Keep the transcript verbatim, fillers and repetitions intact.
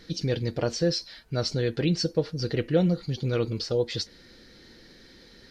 мирный процесс на основе принципов, закрепленных международным сообществом.